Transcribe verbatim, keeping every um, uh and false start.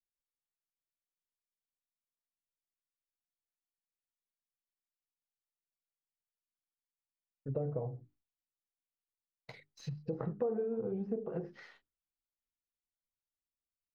D'accord. Ce ce serait pas le, je sais pas.